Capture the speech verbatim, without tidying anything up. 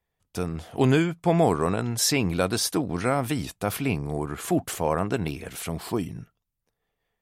och nu på morgonen singlade stora vita flingor fortfarande ner från skyn.